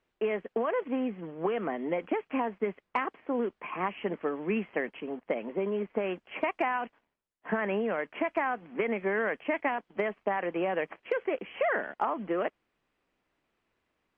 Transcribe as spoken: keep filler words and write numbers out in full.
is one of these women that just has this absolute passion for researching things. And you say, check out honey, or check out vinegar, or check out this, that, or the other. She'll say, sure, I'll do it.